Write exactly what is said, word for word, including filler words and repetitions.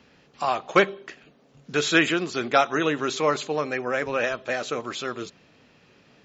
uh, quick decisions and got really resourceful, and they were able to have Passover service